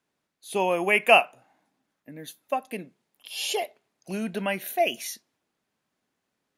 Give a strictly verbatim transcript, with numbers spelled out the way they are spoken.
So I wake up, and there's fucking shit glued to my face.